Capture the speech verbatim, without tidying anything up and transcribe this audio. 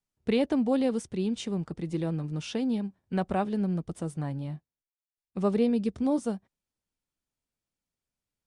при этом более восприимчивым к определенным внушениям, направленным на подсознание. Во время гипноза